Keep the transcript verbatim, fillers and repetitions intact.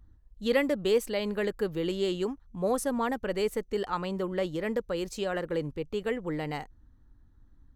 இரண்டு பேஸ்லைன்களுக்கு வெளியேயும் மோசமான பிரதேசத்தில் அமைந்துள்ள இரண்டு பயிற்சியாளர்களின் பெட்டிகள் உள்ளன.